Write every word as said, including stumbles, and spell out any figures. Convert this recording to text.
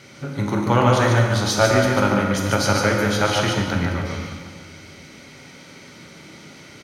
Incorpora les eines necessàries per administrar serveis de xarxa i contenidors.